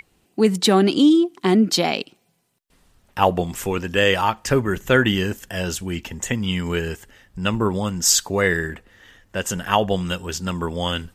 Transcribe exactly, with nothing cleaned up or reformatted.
with John E. and Jay. Album for the day, October thirtieth, as we continue with Number One Squared. That's an album that was number one